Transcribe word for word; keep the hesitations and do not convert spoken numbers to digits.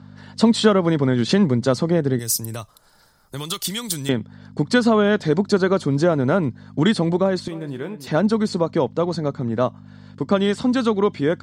청취자 여러분이 보내주신 문자 소개해드리겠습니다. 네, 먼저 김영준님, 국제사회에 대북제재가 존재하는 한 우리 정부가 할 수 있는 일은 제한적일 수밖에 없다고 생각합니다. 북한이 선제적으로 비핵